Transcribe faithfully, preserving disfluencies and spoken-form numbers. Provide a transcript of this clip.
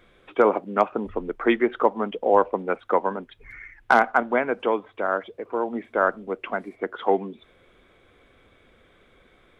Still have nothing from the previous government or from this government. Uh, and when it does start, if we're only starting with twenty-six homes,